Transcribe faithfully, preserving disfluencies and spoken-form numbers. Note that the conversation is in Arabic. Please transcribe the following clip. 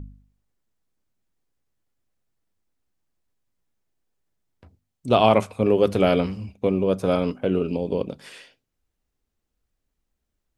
لا اعرف كل لغات العالم، كل لغات العالم، حلو الموضوع ده.